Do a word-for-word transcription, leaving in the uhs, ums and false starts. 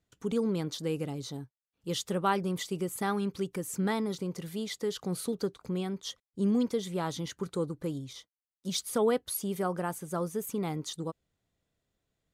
por elementos da Igreja. Este trabalho de investigação implica semanas de entrevistas, consulta de documentos e muitas viagens por todo o país. Isto só é possível graças aos assinantes do